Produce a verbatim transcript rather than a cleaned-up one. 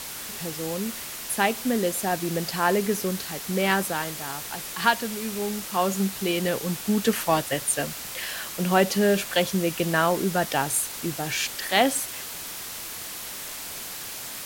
Person zeigt Melissa, wie mentale Gesundheit mehr sein darf als Atemübungen, Pausenpläne und gute Vorsätze. Und heute sprechen wir genau über das, über Stress,